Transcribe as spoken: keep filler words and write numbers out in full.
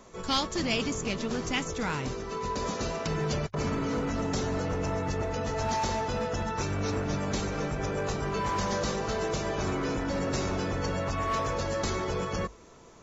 Call today to schedule a test drive.